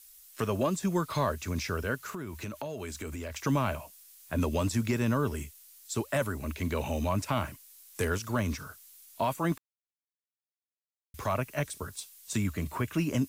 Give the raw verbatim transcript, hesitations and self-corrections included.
For the ones who work hard to ensure their crew can always go the extra mile, and the ones who get in early so everyone can go home on time, there's Grainger, offering product experts so you can quickly and